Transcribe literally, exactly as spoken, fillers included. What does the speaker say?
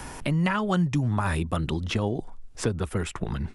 "And now undo my bundle, Joe," said the first woman.